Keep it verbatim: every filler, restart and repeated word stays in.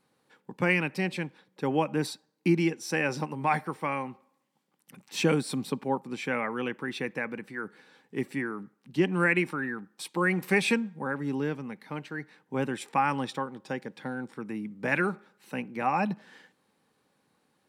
We're paying attention to what this idiot says on the microphone. It shows some support for the show. I really appreciate that. But if you're if you're getting ready for your spring fishing, wherever you live in the country, weather's finally starting to take a turn for the better, thank God.